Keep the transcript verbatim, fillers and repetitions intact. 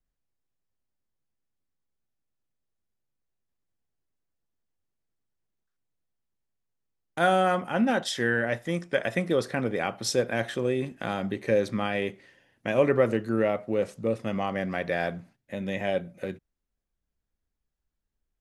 Um, I'm not sure. I think that I think it was kind of the opposite actually, um, because my my older brother grew up with both my mom and my dad, and they had a